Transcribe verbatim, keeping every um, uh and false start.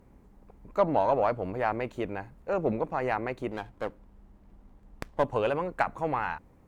ก็หมอก็บอกให้ผมพยายามไม่คิดนะเออผมก็พยายามไม่คิดนะแต่พอเผลอแล้วมันก็กลับเข้ามา